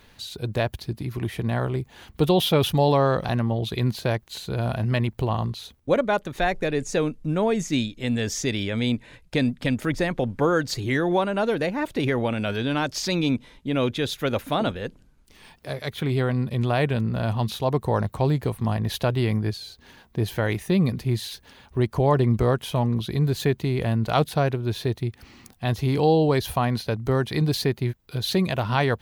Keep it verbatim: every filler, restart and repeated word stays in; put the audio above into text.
adapted evolutionarily, but also smaller animals, insects, uh, and many plants. What about the fact that it's so noisy in this city? I mean, can, can, for example, birds hear one another? They have to hear one another. They're not singing, you know, just for the fun of it. Actually, here in, in Leiden, uh, Hans Slabbekorn, a colleague of mine, is studying this this very thing, and he's recording bird songs in the city and outside of the city. And he always finds that birds in the city uh, sing at a higher